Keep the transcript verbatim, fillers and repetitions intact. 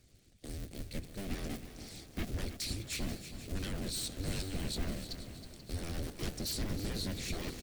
and it did go on. My teacher, when I was nine years old, uh, at the Saint Joseph shop,